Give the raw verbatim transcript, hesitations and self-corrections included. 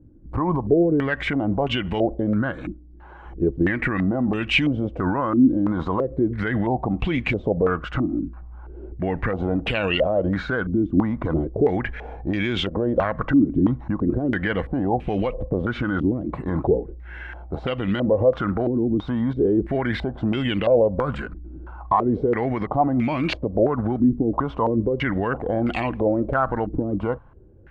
through the board election and budget vote in May. If the interim member chooses to run and is elected, they will complete Kisselberg's term. Board President Carrie Ide said this week, and I quote, "It is a great opportunity. You can kind of get a feel for what the position is like," end quote. The seven-member Hudson board oversees a forty-six million dollars budget. Ide said over the coming months, the board will be focused on budget work and outgoing capital projects.